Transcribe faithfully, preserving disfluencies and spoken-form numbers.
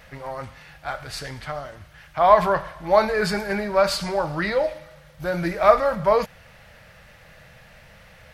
on at the same time. However, one isn't any less more real than the other. Both